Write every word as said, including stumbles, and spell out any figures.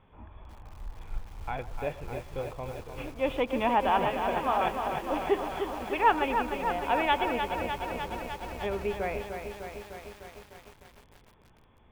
I definitely feel confident. You're shaking your head, Alex. Come on. We don't have many people here. I mean, I think we should. And it would be great.